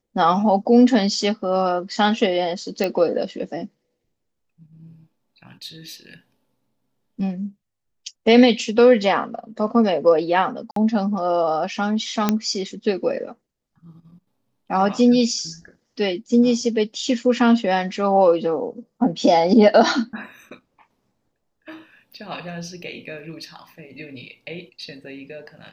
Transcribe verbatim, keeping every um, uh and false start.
然后工程系和商学院是最贵的学费。长知识。嗯，北美区都是这样的，包括美国一样的，工程和商商系是最贵的。然后经济系，对，经济系被踢出商学院之后就很便宜了。就好像是给一个入场费，就你哎选择一个可能